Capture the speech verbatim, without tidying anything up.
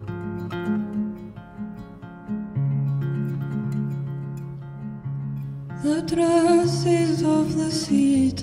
The traces of the sea